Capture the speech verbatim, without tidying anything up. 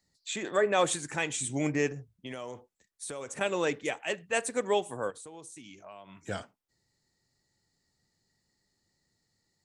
she right now she's kind she's wounded, you know, so it's kind of like, yeah, I, that's a good role for her. So we'll see. Um, yeah.